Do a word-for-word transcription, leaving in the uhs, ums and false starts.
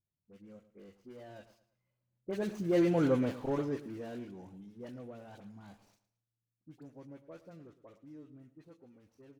Anterior, que decías, ¿qué tal si ya vimos lo mejor de Fidalgo y ya no va a dar más? Y conforme pasan los partidos me empiezo a convencer